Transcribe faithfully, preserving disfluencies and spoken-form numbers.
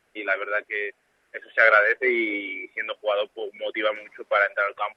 y la verdad que eso se agradece y siendo jugador pues motiva mucho para entrar al campo